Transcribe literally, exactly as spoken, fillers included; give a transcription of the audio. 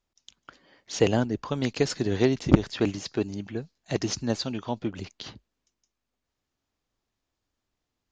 C'est l'un des premiers casques de réalité virtuelle disponibles à destination du grand public.